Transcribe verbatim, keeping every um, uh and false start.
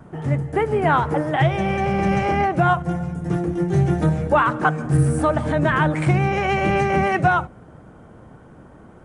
للدنيا العيبة وعقد الصلح مع الخيبة.